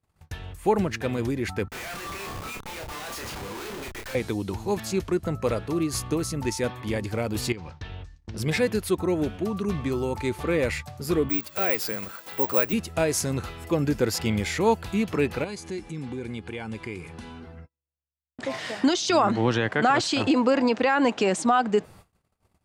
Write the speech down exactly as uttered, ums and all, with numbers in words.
Формочками виріжте п'ятнадцять хвилин, випікайте у духовці при температурі сто сімдесят п'ять градусів. Змішайте цукрову пудру, білок і фреш. Зробіть айсинг. Покладіть айсинг в кондитерський мішок і прикрасьте імбирні пряники. Ну що, Боже, яка наші краса. Імбирні пряники, смак дитини.